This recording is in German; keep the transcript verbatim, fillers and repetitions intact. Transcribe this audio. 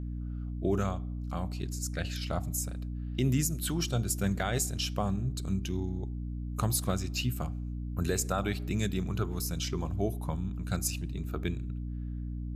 Oder, ah okay, jetzt ist gleich Schlafenszeit. In diesem Zustand ist dein Geist entspannt und du kommst quasi tiefer und lässt dadurch Dinge, die im Unterbewusstsein schlummern, hochkommen und kannst dich mit ihnen verbinden.